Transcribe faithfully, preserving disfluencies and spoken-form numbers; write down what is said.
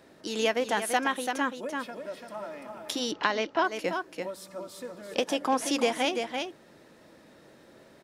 Il y avait un Samaritain qui, à l'époque, était considéré